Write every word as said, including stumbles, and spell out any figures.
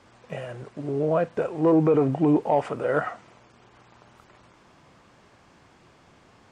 and wipe that little bit of glue off of there.